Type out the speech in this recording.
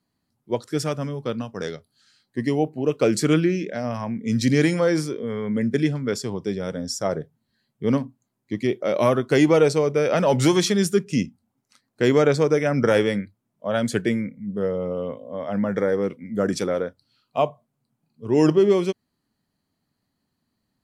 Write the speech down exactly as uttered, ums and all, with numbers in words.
वक्त के साथ हमें वो करना पड़ेगा, क्योंकि वो पूरा कल्चरली हम इंजीनियरिंग वाइज मेंटली हम वैसे होते जा रहे हैं सारे, यू नो, क्योंकि और कई बार ऐसा होता है, and observation is the key. कई बार ऐसा होता है कि आई एम ड्राइविंग और I am sitting and my driver गाड़ी चला रहा है, आप रोड पे भी ऑब्जर्व